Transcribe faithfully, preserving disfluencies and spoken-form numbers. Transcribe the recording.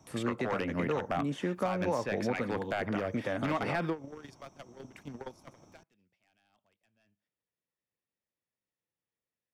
続いてたんだけど、にしゅうかんごはこう元に戻ってきたみたいな話が。